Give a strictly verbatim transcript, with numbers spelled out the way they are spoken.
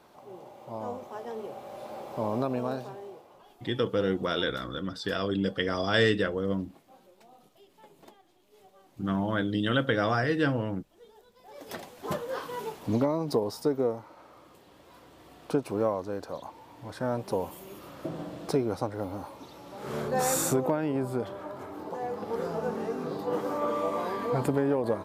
Oh, oh, no, mi madre. Pero igual era demasiado y le pegaba a ella, huevón. No, el niño le pegaba a ella, huevón. 我们刚刚走是这个最主要的这一条，我现在走这个上去看看。石棺遗址，那这边右转。